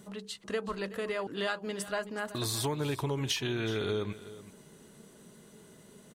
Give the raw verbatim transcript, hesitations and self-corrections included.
fabrici, treburile care le administrați dumneavoastră? Zonele economice